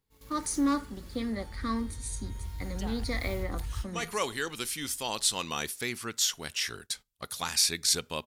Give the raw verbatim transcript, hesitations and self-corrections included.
Portsmouth became the county seat and a major area of commerce. Mike Rowe here with a few thoughts on my favorite sweatshirt. A classic zip-up